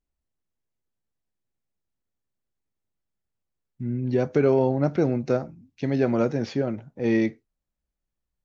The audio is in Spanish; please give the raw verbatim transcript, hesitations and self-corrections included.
Mm, ya, pero una pregunta que me llamó la atención. Eh,